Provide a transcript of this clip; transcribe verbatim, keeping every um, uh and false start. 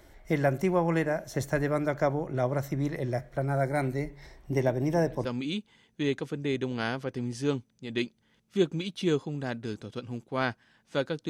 En la antigua bolera se está llevando a cabo la obra civil en la explanada grande de la avenida de Portugal. Mỹ về các vấn đề Đông Á và Thái Bình Dương nhận định việc Mỹ chưa không đạt được thỏa thuận hôm qua và các